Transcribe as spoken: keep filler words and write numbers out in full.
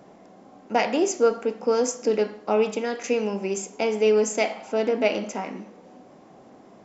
but these were prequels to the original three movies as they were set further back in time